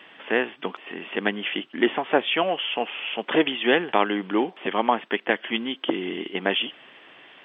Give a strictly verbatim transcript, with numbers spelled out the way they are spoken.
Donc c'est, c'est magnifique. Les sensations sont, sont très visuelles par le hublot. C'est vraiment un spectacle unique et, et magique.